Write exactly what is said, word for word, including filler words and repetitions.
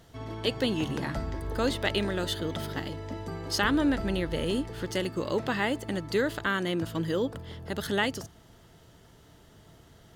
Ik ben Julia, coach bij Immerlo Schuldenvrij. Samen met meneer W. vertel ik hoe openheid en het durven aannemen van hulp hebben geleid tot